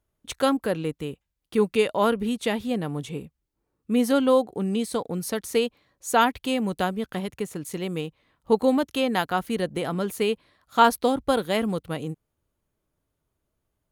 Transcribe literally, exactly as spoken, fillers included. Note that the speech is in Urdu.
چ کم کر لیتے کیونکہ اور بھی چاہیے نا مجھے میزو لوگ انیس سو انسٹھ سے ساٹھ کے موتامی قحط کے سلسلے میں حکومت کے ناکافی رد عمل سے خاص طور پر غیر مطمئن